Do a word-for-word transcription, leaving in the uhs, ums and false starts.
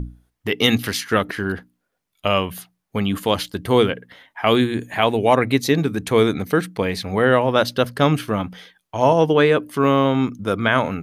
the infrastructure of when you flush the toilet, how you, how the water gets into the toilet in the first place, and where all that stuff comes from, all the way up from the mountain